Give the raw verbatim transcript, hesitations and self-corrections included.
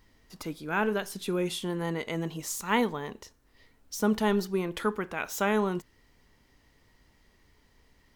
to take you out of that situation, and then and then he's silent. Sometimes we interpret that silence